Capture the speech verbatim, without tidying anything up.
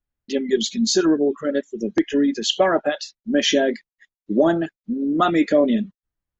Jim gives considerable credit for the victory to Sparapat, Meshag, one Mamikonian.